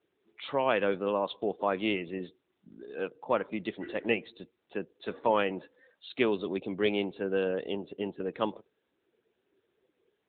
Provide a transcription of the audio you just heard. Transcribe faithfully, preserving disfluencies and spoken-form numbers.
tried over the last four or five years is uh, quite a few different techniques to, to, to find skills that we can bring into the into, into the company.